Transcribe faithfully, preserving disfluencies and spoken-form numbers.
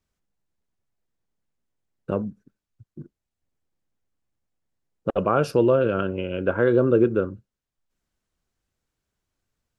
طب طب عاش والله، يعني ده حاجة جامدة جدا.